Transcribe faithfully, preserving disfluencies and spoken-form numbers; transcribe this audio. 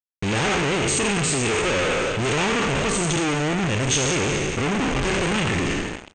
நானே எக்ஸ்பெரிமெண்ட் செய்யறப்ப ஏதாவது தப்பு செஞ்சிருவோம்னு நினைச்சாலே ரொம்ப பதட்டமா இருக்குது.